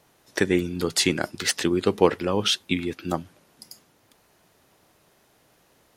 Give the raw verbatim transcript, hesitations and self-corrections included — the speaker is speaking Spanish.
Norte de Indochina, distribuido por Laos y Vietnam.